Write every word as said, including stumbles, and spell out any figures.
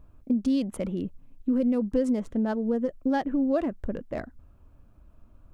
"Indeed," said he, "you had no business to meddle with it, let who would have put it there."